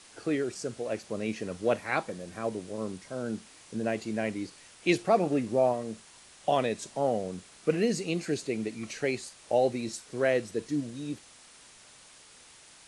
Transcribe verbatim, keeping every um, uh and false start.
clear, simple explanation of what happened and how the worm turned in the nineteen nineties is probably wrong on its own. But it is interesting that you trace all these threads that do weave